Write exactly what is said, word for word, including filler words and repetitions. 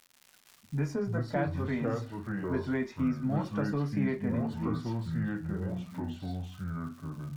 This is the This catchphrase is the catchphrase with which he is most with which he is associated in most schools. associated in schools.